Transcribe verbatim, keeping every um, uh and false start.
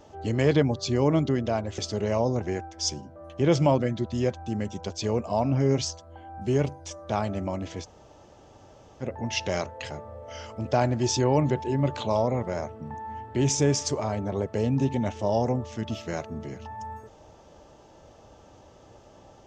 Je mehr Emotionen du in deiner, desto realer wird sie. Jedes Mal, wenn du dir die Meditation anhörst, wird deine Manifestation und stärker. Und deine Vision wird immer klarer werden, bis es zu einer lebendigen Erfahrung für dich werden wird.